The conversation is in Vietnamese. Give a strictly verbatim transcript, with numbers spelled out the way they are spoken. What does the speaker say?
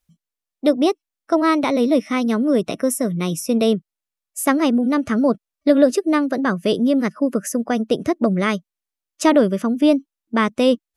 Được biết, công an đã lấy lời khai nhóm người tại cơ sở này xuyên đêm. Sáng ngày năm tháng một, lực lượng chức năng vẫn bảo vệ nghiêm ngặt khu vực xung quanh Tỉnh Thất Bồng Lai. Trao đổi với phóng viên, bà T,